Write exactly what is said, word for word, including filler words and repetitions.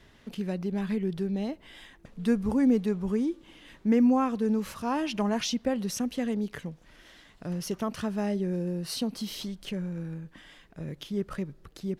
qui va démarrer le deux mai. De brume et de bruit, mémoire de naufrage dans l'archipel de Saint-Pierre-et-Miquelon. Euh, c'est un travail euh, scientifique euh, euh, qui est, pré- qui est